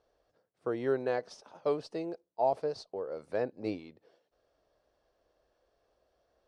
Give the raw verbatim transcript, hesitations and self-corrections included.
For your next hosting, office, or event need,